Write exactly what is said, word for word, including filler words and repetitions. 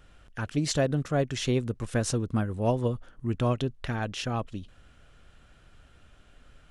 "At least I didn't try to shave the professor with my revolver," retorted Tad sharply.